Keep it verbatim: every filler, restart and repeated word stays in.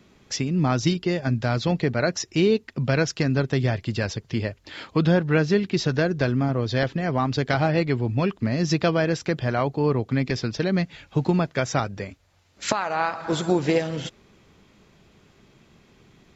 Vaccine माजी के अंदाजों के बरक्स एक बरस के अंदर तैयार की जा सकती है। उधर ब्राजील की सदर दल्मा रोसेफ ने अवाम से कहा है कि वो मुल्क में जिका वायरस के फैलाव को रोकने के सिलसिले में हुकूमत का साथ दें।